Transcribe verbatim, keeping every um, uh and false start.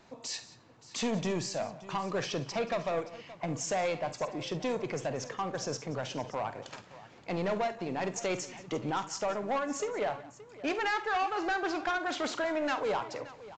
to do so. Congress should take a vote and say that's what we should do because that is Congress's congressional prerogative. And you know what? The United States did not start a war in Syria, even after all those members of Congress were screaming that we ought to.